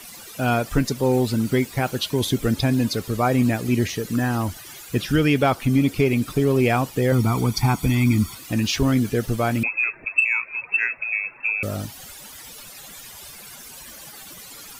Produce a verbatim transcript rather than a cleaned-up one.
uh, principals and great Catholic school superintendents are providing that leadership now. It's really about communicating clearly out there about what's happening and, and ensuring that they're providing uh,